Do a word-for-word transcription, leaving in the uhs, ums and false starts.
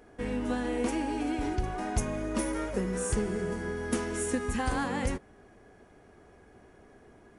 ไหมเป็นสิ่งสุดท้าย